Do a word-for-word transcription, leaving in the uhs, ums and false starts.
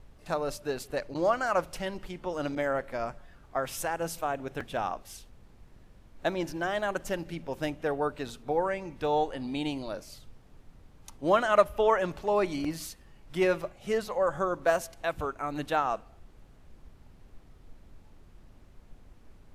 tell us this, that one out of ten people in America are satisfied with their jobs. That means nine out of ten people think their work is boring, dull, and meaningless. One out of four employees give his or her best effort on the job.